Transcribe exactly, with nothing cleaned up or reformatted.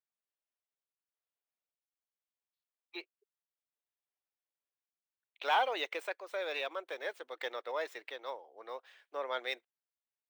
Y claro, y es que esa cosa debería mantenerse, porque no te voy a decir que no. Uno normalmente